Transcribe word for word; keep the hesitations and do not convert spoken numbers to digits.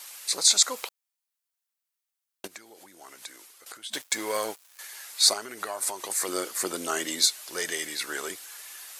So let's just go play and do what we want to do. Acoustic duo, Simon and Garfunkel for the for the nineties, late eighties really.